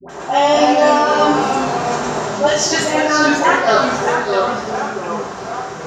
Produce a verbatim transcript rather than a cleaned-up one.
And um, let's just end on that note.